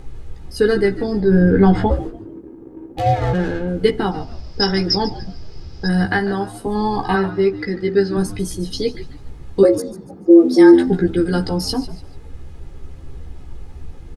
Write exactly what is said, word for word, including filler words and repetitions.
Cela dépend de l'enfant, heu, des parents. Par exemple, heu, un enfant avec des besoins spécifiques, autisme ou bien trouble de l'attention